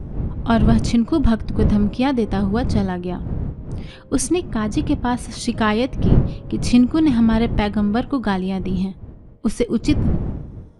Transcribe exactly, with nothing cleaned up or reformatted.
और वह छिनको भक्त को धमकियां देता हुआ चला गया। उसने काजी के पास शिकायत की कि छिनको ने हमारे पैगंबर को गालियां दी हैं, उसे उचित